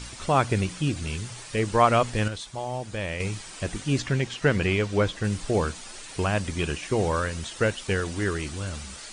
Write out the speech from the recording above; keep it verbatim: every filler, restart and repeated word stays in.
o'clock in the evening, they brought up in a small bay at the eastern extremity of Western Port, glad to get ashore and stretch their weary limbs.